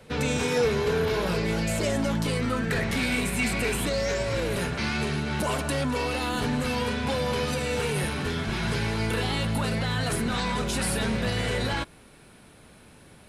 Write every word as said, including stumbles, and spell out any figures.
Tío, siendo quien nunca quisiste ser, por temor a no poder, recuerda las noches en vela.